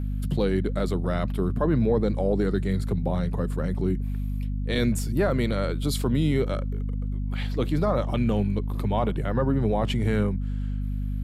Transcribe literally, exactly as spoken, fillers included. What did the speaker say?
played as a Raptor, probably more than all the other games combined, quite frankly. And yeah, I mean, uh, just for me, uh, look, he's not an unknown commodity. I remember even watching him